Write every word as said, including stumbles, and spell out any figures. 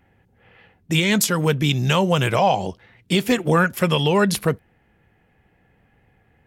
The answer would be no one at all if it weren't for the Lord's protection.